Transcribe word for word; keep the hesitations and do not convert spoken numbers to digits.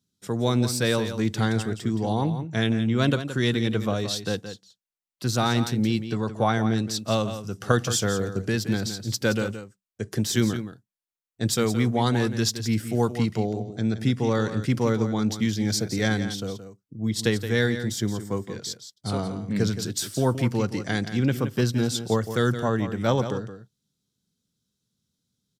For one, the sales lead times were too long, and you end up creating a device that's designed to meet the requirements of the purchaser, the business, instead of the consumer. And so we wanted this to be for people, and the people are and people are the ones using us at the end. So we stay very consumer focused um, because it's it's for people at the end. Even if a business or a third party developer